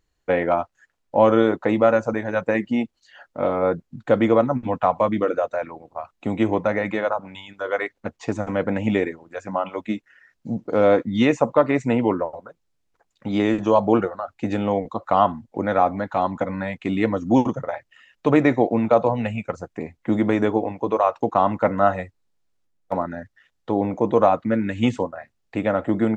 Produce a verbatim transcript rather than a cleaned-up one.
रहेगा। और कई बार ऐसा देखा जाता है कि कभी कभार ना मोटापा भी बढ़ जाता है लोगों का, क्योंकि होता क्या है कि अगर आप नींद अगर एक अच्छे समय पे नहीं ले रहे हो, जैसे मान लो कि अ, ये सबका केस नहीं बोल रहा हूँ मैं, ये जो आप बोल रहे हो ना कि जिन लोगों का काम उन्हें रात में काम करने के लिए मजबूर कर रहा है, तो भाई देखो उनका तो हम नहीं कर सकते, क्योंकि भाई देखो उनको तो रात को काम करना है, कमाना है, तो उनको तो रात में नहीं सोना है, ठीक है ना, क्योंकि